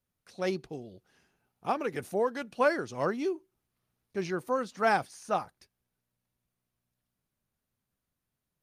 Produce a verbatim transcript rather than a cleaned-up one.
Claypool. I'm going to get four good players. Are you? Because your first draft sucked.